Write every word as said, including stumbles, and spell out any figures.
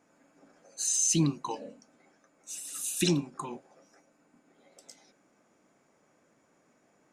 cinco, cinco.